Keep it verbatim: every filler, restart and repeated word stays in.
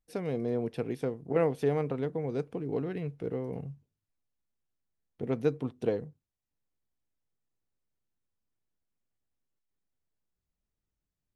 Esa me, me dio mucha risa. Bueno, se llama en realidad como Deadpool y Wolverine, pero, pero es Deadpool tres.